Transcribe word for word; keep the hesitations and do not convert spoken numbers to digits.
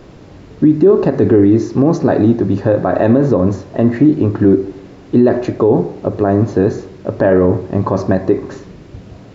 Retail categories most likely to be hurt by Amazon's entry include electrical appliances, apparel and cosmetics.